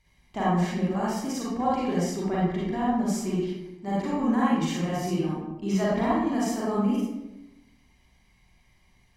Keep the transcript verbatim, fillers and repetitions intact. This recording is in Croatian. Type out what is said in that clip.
Tamošnje vlasti su podigle stupanj pripravnosti na drugu najvišu razinu i zabranila stanovnicima